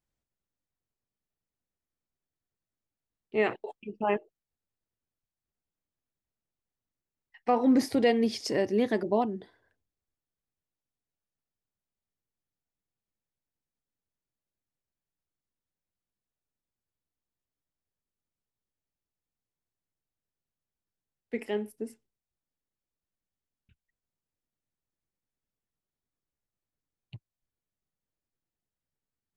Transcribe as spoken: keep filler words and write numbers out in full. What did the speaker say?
Ja, auf jeden Fall. Warum bist du denn nicht äh, Lehrer geworden? Begrenztes.